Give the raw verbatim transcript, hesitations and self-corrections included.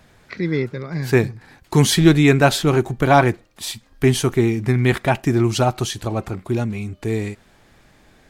Scrivetelo. Eh. Sì. Consiglio di andarselo a recuperare, penso che nei mercati dell'usato si trova tranquillamente.